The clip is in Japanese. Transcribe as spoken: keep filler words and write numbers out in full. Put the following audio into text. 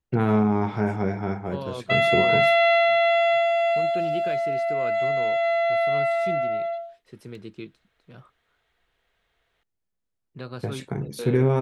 ああ、はいはいはいはい。もう確かにそうかもし本当に理解してる人は、どの、もうその瞬時に説明できる。いや、だかられない。そういう、確かに。それは